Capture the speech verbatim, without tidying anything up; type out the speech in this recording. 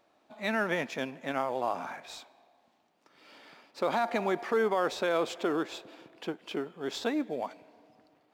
intervention in our lives. So how can we prove ourselves to, to, to receive one?